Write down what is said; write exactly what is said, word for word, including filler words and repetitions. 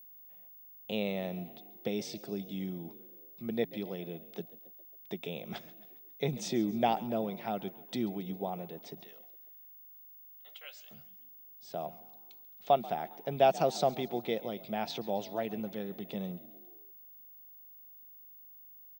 and basically you manipulated the the game into not knowing how to do what you wanted it to do. Interesting. So, fun fact. And that's how some people get, like, Master Balls right in the very beginning.